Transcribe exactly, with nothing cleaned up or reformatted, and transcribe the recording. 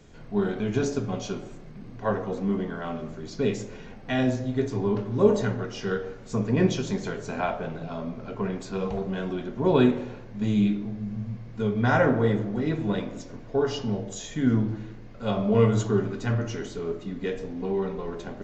where they're just a bunch of particles moving around in free space. As you get to low, low temperature, something interesting starts to happen. Um, according to old man Louis de Broglie, the, the matter wave wavelength is proportional to um, one over the square root of the temperature. So if you get to lower and lower temperature,